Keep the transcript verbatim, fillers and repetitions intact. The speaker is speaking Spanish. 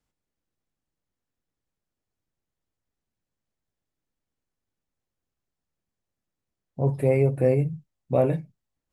Ok, ok, vale.